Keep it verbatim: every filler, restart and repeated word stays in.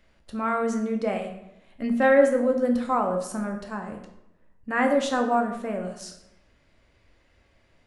Tomorrow is a new day, and fair is the woodland hall of summer tide. Neither shall water fail us.